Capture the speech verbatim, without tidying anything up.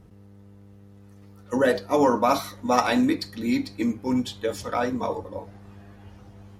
Red Auerbach war ein Mitglied im Bund der Freimaurer.